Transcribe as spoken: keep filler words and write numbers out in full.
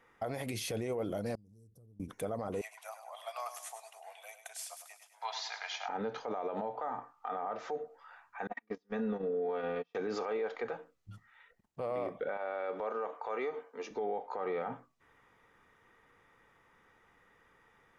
هنحجز الشاليه ولا هنعمل ايه؟ طب الكلام على ايه كده، ولا نقعد في فندق، ولا ايه القصه في كده؟ بص يا باشا، هندخل على موقع انا عارفه، هنحجز منه آه، شاليه صغير كده. اه. بيبقى بره القرية مش جوه القرية ها؟